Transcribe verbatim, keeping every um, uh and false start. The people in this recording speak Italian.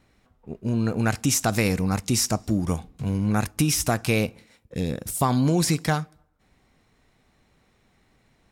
un, un artista vero, un artista puro, un artista che eh, fa musica